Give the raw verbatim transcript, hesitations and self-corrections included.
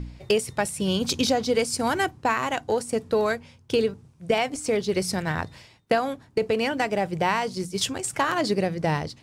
esse paciente e já direciona para o setor que ele deve ser direcionado. Então, dependendo da gravidade, existe uma escala de gravidade.